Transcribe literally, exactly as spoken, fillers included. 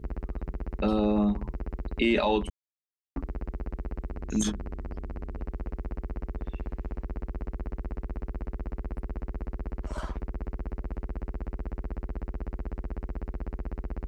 Äh, E-Auto.